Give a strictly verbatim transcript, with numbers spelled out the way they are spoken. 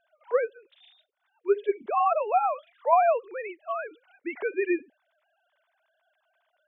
presence. Listen, God allows trials many times because it is